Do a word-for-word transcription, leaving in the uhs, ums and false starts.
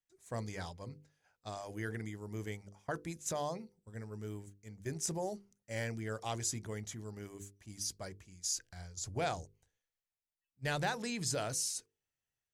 from the album. Uh, we are going to be removing Heartbeat Song. We're going to remove Invincible. And we are obviously going to remove Piece by Piece as well. Now that leaves us